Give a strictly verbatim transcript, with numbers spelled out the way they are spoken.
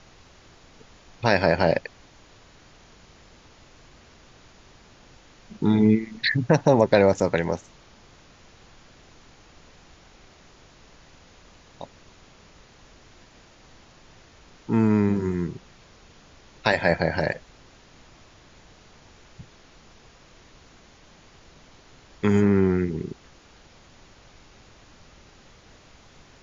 はいはいはい。うーん。わかりますわかります。うーん。はいはいはいはい。うーん。